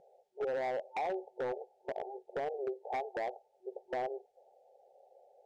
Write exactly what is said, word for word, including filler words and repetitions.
There are also some friendly conduct with some